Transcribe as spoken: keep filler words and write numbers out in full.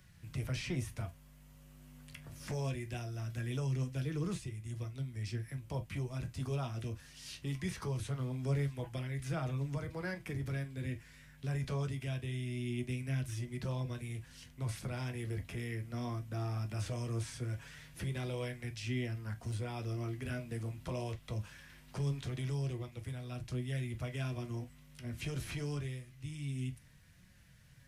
antifascista fuori dalla, dalle, loro, dalle loro sedi, quando invece è un po' più articolato il discorso. Noi non vorremmo banalizzarlo, non vorremmo neanche riprendere la retorica dei, dei nazi mitomani nostrani, perché no, da, da Soros fino all'O N G hanno accusato, no, il grande complotto contro di loro, quando fino all'altro ieri pagavano eh, fior fiore di